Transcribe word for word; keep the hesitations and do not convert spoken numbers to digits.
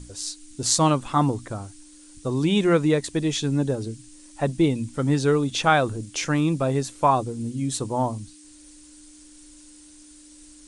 the son of Hamilcar, the leader of the expedition in the desert, had been, from his early childhood, trained by his father in the use of arms.